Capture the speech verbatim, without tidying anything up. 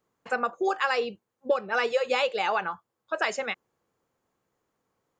จะมาพูดอะไรบ่นอะไรเยอะแยะอีกแล้วอ่ะเนาะเข้าใจใช่ไหม